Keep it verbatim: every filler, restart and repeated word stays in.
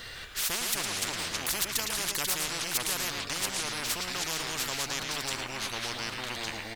সেই জন্য খ্রিস্টানদের কাছে পিটারের দ্বিতীয় পূর্ণগর্ভ সমাধির